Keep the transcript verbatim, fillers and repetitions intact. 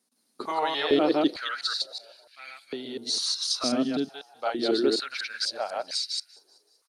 choreographers have been cited by the Los Angeles Times